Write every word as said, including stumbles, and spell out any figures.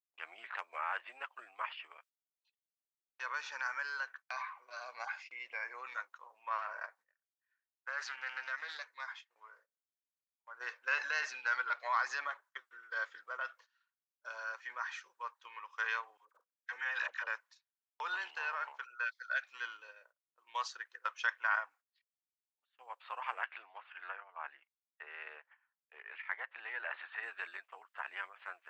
جميل. طب ما عايزين ناكل المحشي بقى يا باشا، نعمل لك احلى محشي لعيونك. هما يعني لازم ان نعمل لك محشي و... لازم نعمل لك واعزمك في البلد آه في محشي وبط وملوخيه وجميع الاكلات. قول لي انت ايه رايك في, في الاكل المصري كده بشكل عام؟ هو بصراحه الاكل المصري لا يعلى عليه. إيه الحاجات اللي هي الاساسيه زي اللي انت قلت عليها مثلا